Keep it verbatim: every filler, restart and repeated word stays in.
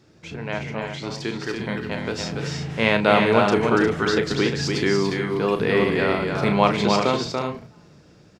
International, which is a student group here on campus, and um, we went to Peru for six weeks to build a uh, clean water system.